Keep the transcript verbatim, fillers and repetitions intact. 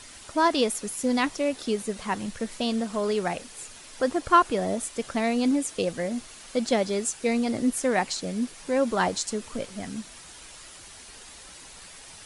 Claudius was soon after accused of having profaned the holy rites, but the populace declaring in his favor, the judges, fearing an insurrection, were obliged to acquit him.